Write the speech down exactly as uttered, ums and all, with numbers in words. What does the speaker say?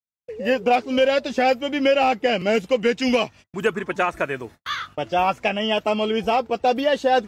ये दरख्त मेरा है तो शायद पे भी मेरा हक है, मैं इसको बेचूंगा। मुझे फिर पचास का दे दो। पचास का नहीं आता मौलवी साहब, पता भी है शायद